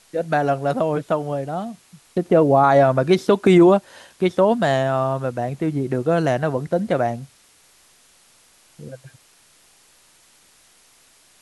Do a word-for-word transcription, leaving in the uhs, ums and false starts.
chết ba lần là thôi xong rồi đó. Chết chơi hoài à, mà cái số kill á, cái số mà ờ, mà bạn tiêu diệt được á là nó vẫn tính cho bạn.